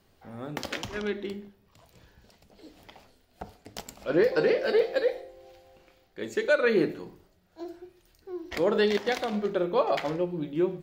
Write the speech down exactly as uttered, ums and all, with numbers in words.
हाँ ठीक है बेटी। अरे अरे अरे अरे कैसे कर रही है तू? तोड़ देंगे क्या कंप्यूटर को? हम लोग वीडियो